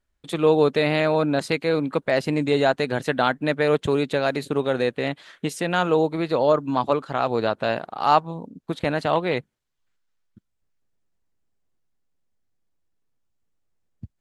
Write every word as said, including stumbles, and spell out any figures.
कुछ लोग होते हैं वो नशे के, उनको पैसे नहीं दिए जाते, घर से डांटने पे वो चोरी चकारी शुरू कर देते हैं। इससे ना लोगों के बीच और माहौल खराब हो जाता है। आप कुछ कहना चाहोगे?